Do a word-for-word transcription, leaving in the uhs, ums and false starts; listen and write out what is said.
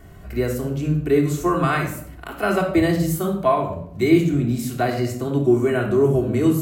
A criação de empregos formais, atrás apenas de São Paulo. Desde o início da gestão do governador Romeu